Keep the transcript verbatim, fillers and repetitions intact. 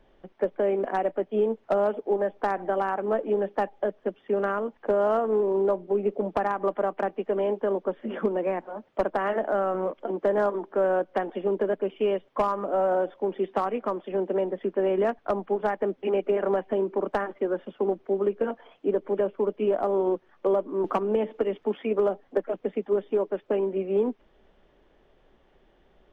que estem ara patint és un estat d'alarma i un estat excepcional que no vull dir comparable, però pràcticament a el que seria una guerra. Per tant, eh, entenem que tant la Junta de Caixers com eh, el consistori, com l'Ajuntament de Ciutadella, han posat en primer terme la importància de la salut pública i de poder sortir el, la, com més prest possible d'aquesta situació que estem vivint.